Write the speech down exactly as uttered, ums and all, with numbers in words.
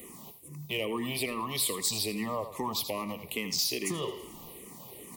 You know, we're using our resources, and you're a correspondent in Kansas City. True.